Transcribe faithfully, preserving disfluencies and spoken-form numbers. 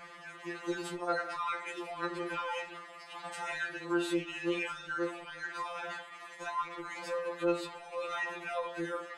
I've never seen any other of my life. That one brings up just what I developed here.